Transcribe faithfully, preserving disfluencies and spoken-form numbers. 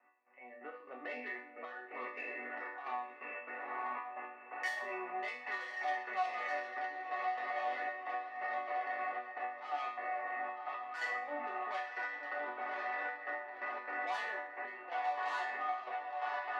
And this is a major clarification. Um, the nature of color is uh, a little bit question. Why does it seem that